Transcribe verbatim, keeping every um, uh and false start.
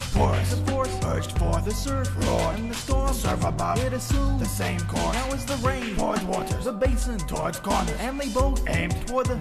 Force, the force urged forth, the surf roared, and the storm surf above it assumed the same course. Now as the rain towards waters, the basin towards corners, and they both aimed toward the